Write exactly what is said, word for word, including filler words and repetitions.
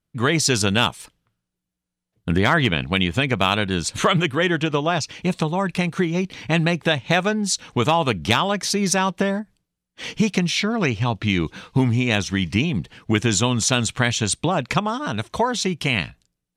Grace is enough. And the argument, when you think about it, is from the greater to the less. If the Lord can create and make the heavens with all the galaxies out there, He can surely help you whom He has redeemed with His own Son's precious blood. Come on, of course He can.